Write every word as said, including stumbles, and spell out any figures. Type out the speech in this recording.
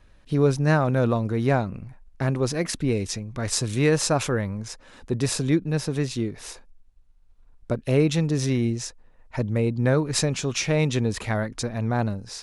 He was now no longer young, and was expiating by severe sufferings the dissoluteness of his youth. But age and disease had made no essential change in his character and manners.